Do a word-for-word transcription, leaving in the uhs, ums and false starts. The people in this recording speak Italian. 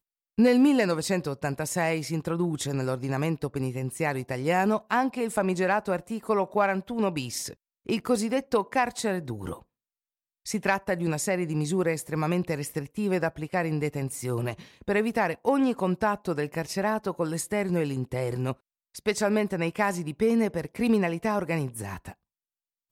Nel millenovecentottantasei si introduce nell'ordinamento penitenziario italiano anche il famigerato articolo quarantuno bis, il cosiddetto carcere duro. Si tratta di una serie di misure estremamente restrittive da applicare in detenzione per evitare ogni contatto del carcerato con l'esterno e l'interno, specialmente nei casi di pene per criminalità organizzata.